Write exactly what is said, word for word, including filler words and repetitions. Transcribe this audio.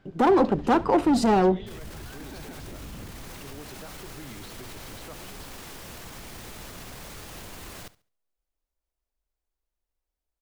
Dan op het dak of een zuil.